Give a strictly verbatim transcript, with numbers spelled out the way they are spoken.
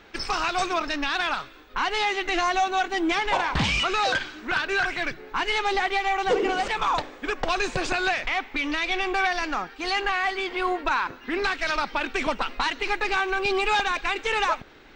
ഇപ്പൊ ഹലോ എന്ന് പറഞ്ഞ ഞാനാടാ. അത് കഴിഞ്ഞിട്ട് ഹലോ എന്ന് പറഞ്ഞ ഞാനാടാ. ഹലോ ഇവിടെ അടി നടക്കേട്. അതിന് വല്ല അടിയാണ് ഇവിടെ നടക്കുന്നത്. ഇത് പോലീസ് സ്റ്റേഷൻ അല്ലേ? പിന്നാക്കനുണ്ട് വിലന്നോ? കിലോ നാല് രൂപ. പിന്നാക്കനടാ പരുത്തിക്കൊട്ട. പരുത്തിക്കൊട്ട കാണണമെങ്കിൽ ഇങ്ങോട്ട് വേടാ കാണിച്ചിടാ.